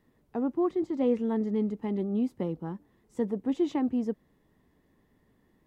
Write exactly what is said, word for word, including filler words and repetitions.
A report in today's London Independent newspaper said the British M Ps